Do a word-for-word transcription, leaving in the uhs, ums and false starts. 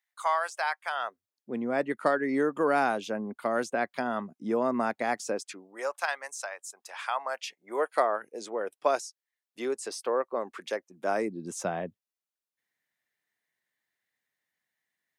cars dot com. When you add your car to your garage on cars dot com, you'll unlock access to real-time insights into how much your car is worth. Plus, view its historical and projected value to decide